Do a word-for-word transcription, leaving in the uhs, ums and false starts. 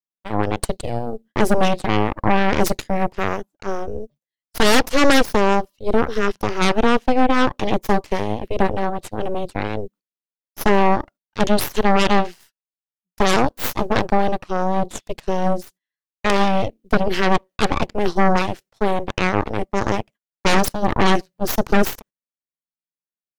I wanted to do as a major or as a career path. Um, so I tell myself, you don't have to have it all figured out, and it's okay if you don't know what you want to major in. So I just had a lot of doubts about going to college because I didn't have, a, have like my whole life planned out, and I felt like that was what I was supposed to